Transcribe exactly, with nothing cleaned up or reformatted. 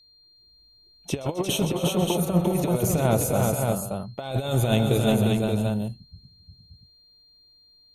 جوابشو داشتم گفتم توی جلسه هستم. بعداً زنگ بزنه.